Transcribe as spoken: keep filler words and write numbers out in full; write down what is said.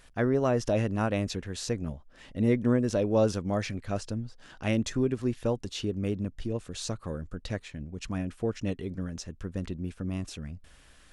I realized I had not answered her signal, and ignorant as I was of Martian customs, I intuitively felt that she had made an appeal for succor and protection which my unfortunate ignorance had prevented me from answering.